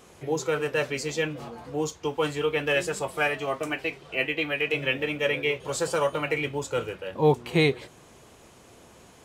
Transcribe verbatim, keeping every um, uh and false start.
Boost कर देता है। Precision boost two point zero के अंदर ऐसे सॉफ्टवेयर है जो ऑटोमेटिक एडिटिंग एडिटिंग रेंडरिंग करेंगे, प्रोसेसर ऑटोमेटिकली बूस्ट कर देता है। Okay okay.